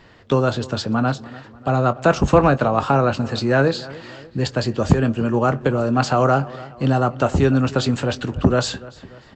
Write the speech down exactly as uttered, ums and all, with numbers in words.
todas estas semanas para adaptar su forma de trabajar a las necesidades de esta situación en primer lugar, pero además ahora en la adaptación de nuestras infraestructuras